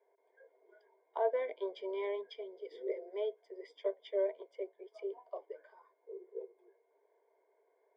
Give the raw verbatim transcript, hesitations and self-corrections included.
Other engineering changes were made to the structural integrity of the car.